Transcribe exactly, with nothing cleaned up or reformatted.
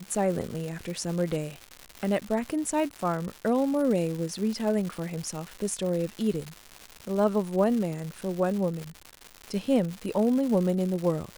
silently after summer day, and at Brackenside Farm Earl Moray was retelling for himself the story of Eden, the love of one man for one woman, to him the only woman in the world,